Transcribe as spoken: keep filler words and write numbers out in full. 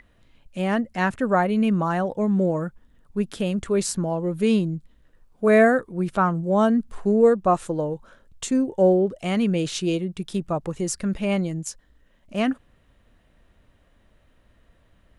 and after riding a mile or more, we came to a small ravine, where we found one poor buffalo, too old and emaciated to keep up with his companions, and